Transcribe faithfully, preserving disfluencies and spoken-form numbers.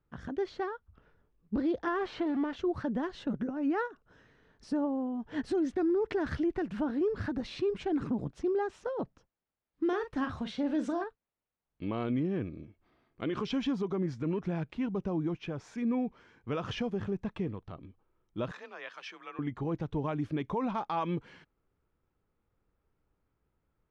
החדשה, בריאה של משהו חדש שעוד לא היה. זו, זו הזדמנות להחליט על דברים חדשים שאנחנו רוצים לעשות. מה אתה חושב, עזרא? מעניין. אני חושב שזו גם הזדמנות להכיר בטעויות שעשינו ולחשוב איך לתקן אותם. לכן היה חשוב לנו לקרוא את התורה לפני כל העם